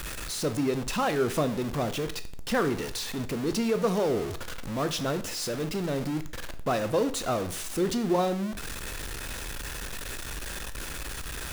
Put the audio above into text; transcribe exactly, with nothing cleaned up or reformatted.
of the entire funding project carried it in Committee of the Whole, March ninth, seventeen ninety, by a vote of thirty-one